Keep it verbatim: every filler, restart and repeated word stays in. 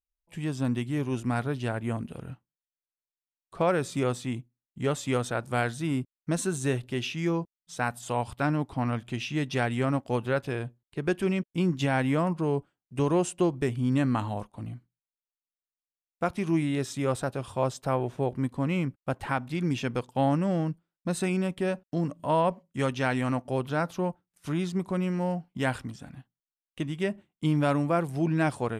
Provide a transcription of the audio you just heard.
توی زندگی روزمره جریان داره. کار سیاسی یا سیاست ورزی مثل زهکشی و سد ساختن و کانال کشی جریان قدرته که بتونیم این جریان رو درست و بهینه مهار کنیم. وقتی روی یه سیاست خاص توافق میکنیم و تبدیل میشه به قانون، مثل اینه که اون آب یا جریان قدرت رو فریز میکنیم و یخ میزنه که دیگه این ور اون ور وول نخوره